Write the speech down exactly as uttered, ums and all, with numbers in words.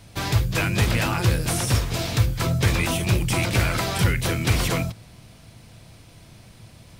Dann nimm mir alles. Bin ich mutiger, töte mich und